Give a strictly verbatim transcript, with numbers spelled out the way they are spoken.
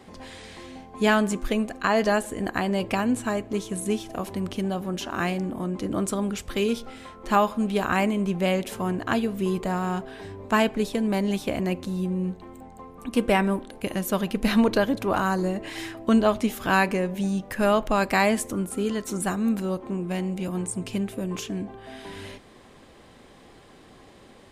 Ja, und sie bringt all das in eine ganzheitliche Sicht auf den Kinderwunsch ein. Und in unserem Gespräch tauchen wir ein in die Welt von Ayurveda, weibliche und männliche Energien, Gebärmut- sorry, Gebärmutterrituale und auch die Frage, wie Körper, Geist und Seele zusammenwirken, wenn wir uns ein Kind wünschen.